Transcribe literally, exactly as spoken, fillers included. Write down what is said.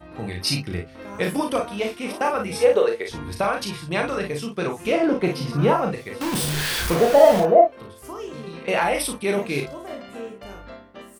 con el chicle. El punto aquí es que estaban diciendo de Jesús, estaban chismeando de Jesús, pero ¿qué es lo que chismeaban de Jesús? ¿Por qué estaban molestos? A eso quiero que